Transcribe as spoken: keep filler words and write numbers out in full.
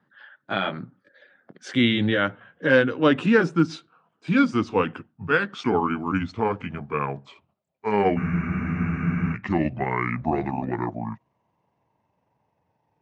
Um, skiing, yeah. And like he has this he has this like backstory where he's talking about, oh, he killed my brother or whatever.